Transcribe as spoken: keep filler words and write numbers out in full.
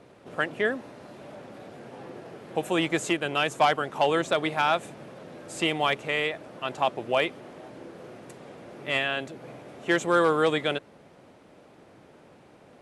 print here. Hopefully you can see the nice vibrant colors that we have. C M Y K on top of white. And here's where we're really going to